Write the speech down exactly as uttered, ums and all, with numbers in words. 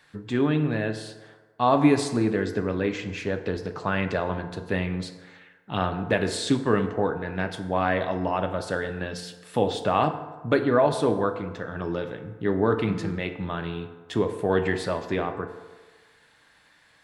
Doing this, obviously there's the relationship, there's the client element to things um, that is super important. And that's why a lot of us are in this full stop, but you're also working to earn a living. You're working to make money, to afford yourself the opportunity